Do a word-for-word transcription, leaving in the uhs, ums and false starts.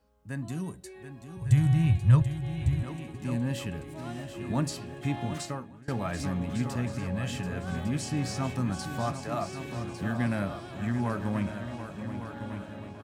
then do it. Then do it. Do D. Nope. Nope. The initiative. Once people start realizing that you take the initiative and if you see something that's fucked up, you're gonna, you are going